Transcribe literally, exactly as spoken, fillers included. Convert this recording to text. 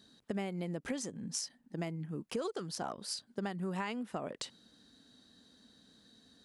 The men in the prisons, the men who kill themselves, the men who hang for it.